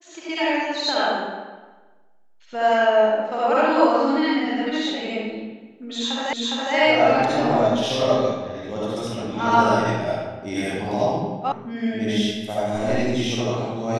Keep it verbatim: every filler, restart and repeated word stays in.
كتير عايزة تشتغل. ف... فبرضه أظن إن ده مش يعني مش حاساه لا، انا بتكلم على إدارة. انتشار اكتر، يعني دلوقتي مثلا المحل ده اه. هيبقى ي- مطعم، اه. ماشي، فهل انت شغلك هتغير